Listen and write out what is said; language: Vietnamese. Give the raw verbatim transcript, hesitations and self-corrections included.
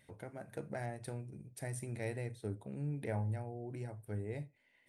các bạn cấp ba trông trai xinh gái đẹp rồi cũng đèo nhau đi học về ấy.